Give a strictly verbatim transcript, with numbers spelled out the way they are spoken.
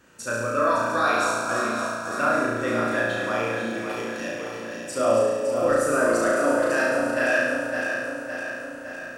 said, well, they're all priced. I mean, it's not even paying attention. Why are you even kicked in? So, of course, then I was like, oh, ten, ten.